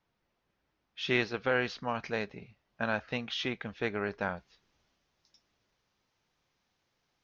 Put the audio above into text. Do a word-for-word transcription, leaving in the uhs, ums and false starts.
She is a very smart lady, and I think she can figure it out.